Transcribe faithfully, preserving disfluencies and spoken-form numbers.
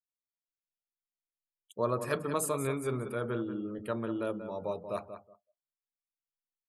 ولا تحب مثلا ننزل نتقابل نكمل لعب مع بعض تحت؟